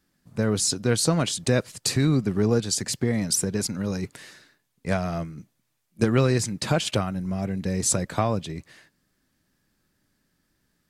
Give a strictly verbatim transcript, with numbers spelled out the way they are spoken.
there was there's so much depth to the religious experience that isn't really um, that really isn't touched on in modern day psychology.